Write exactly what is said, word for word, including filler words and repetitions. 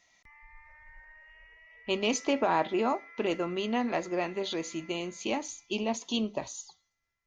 En este barrio predominan las grandes residencias y las quintas.